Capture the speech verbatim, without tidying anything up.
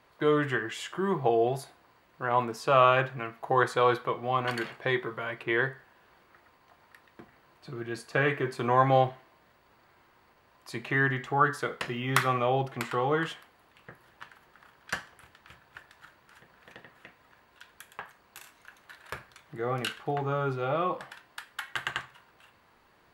goes your screw holes around the side, and of course I always put one under the paper back here. So we just take, it's a normal security Torx that they use on the old controllers. Go and you pull those out.